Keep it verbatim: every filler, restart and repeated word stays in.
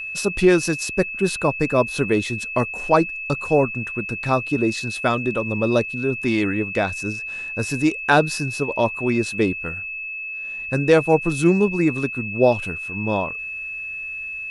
This appears that spectroscopic observations are quite accordant with the calculations founded on the molecular theory of gases as to the absence of aqueous vapor, and therefore presumably of liquid water from Mars.